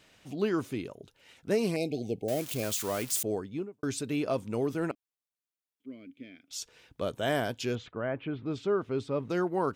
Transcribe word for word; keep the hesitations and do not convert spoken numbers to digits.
Learfield. They handle the broadcast rights for University of Northern broadcasts, but that just scratches the surface of their work.